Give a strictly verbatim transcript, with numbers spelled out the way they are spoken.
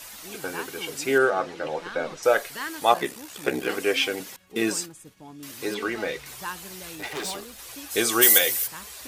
Definitive Edition's here. I'm gonna look at that in a sec. Mafia Definitive Edition is his remake. His, his remake.